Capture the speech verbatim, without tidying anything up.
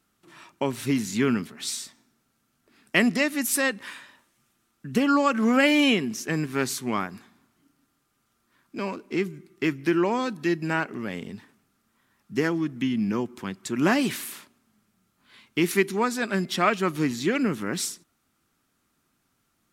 of his universe. And David said, the Lord reigns in verse one. No, if, if the Lord did not reign, there would be no point to life. If it wasn't in charge of his universe,